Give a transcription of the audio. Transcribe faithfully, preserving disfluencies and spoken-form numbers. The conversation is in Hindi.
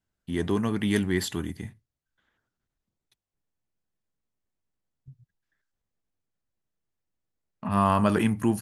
ये दोनों रियल बेस स्टोरी थी। हाँ मतलब इम्प्रूव